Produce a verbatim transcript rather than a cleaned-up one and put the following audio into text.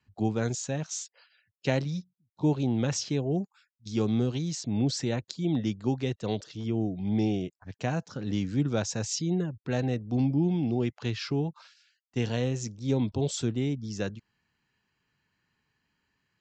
Gauvin Cers, Cali, Corinne Massiero, Guillaume Meurice, Moussé Hakim, les Goguettes en trio, mais à quatre, les Vulves Assassines, Planète Boum Boum, Noé Préchaud, Thérèse, Guillaume Poncelet, Lisa Du...